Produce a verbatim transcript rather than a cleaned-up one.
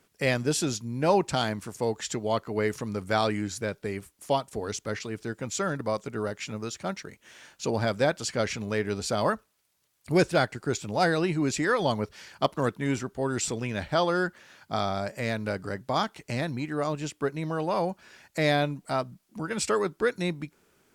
And this is no time for folks to walk away from the values that they've fought for, especially if they're concerned about the direction of this country. So we'll have that discussion later this hour with Doctor Kristen Lyerly, who is here, along with Up North News reporter Selena Heller uh, and uh, Greg Bach and meteorologist Brittany Merlot. And uh, we're going to start with Brittany because